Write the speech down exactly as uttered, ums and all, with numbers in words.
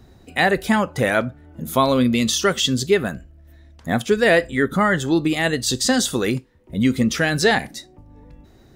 Add Account tab and following the instructions given. After that, your cards will be added successfully and you can transact.